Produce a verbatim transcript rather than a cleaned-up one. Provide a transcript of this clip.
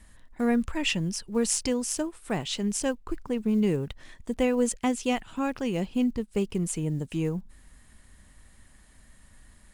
Her impressions were still so fresh and so quickly renewed that there was as yet hardly a hint of vacancy in the view.